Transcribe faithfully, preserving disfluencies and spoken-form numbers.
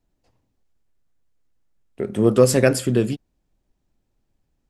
Du, du hast ja ganz viele Videos